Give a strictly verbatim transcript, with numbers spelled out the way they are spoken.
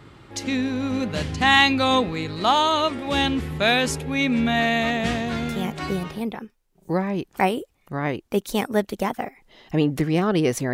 To the tango we loved when first we met. Can't be in tandem. Right. Right? Right. They can't live together. I mean, the reality is here